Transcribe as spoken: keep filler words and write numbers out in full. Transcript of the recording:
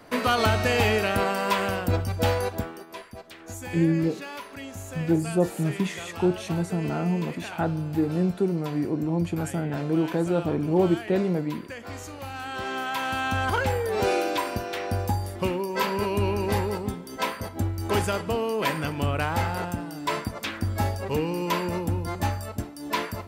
da ladeira. بالظبط مفيش كوتش مثلا معاهم، مفيش حد منتور ما بيقول لهمش مثلا يعملوا كذا، فاللي هو بالتالي ما بي coisa boa é namorar.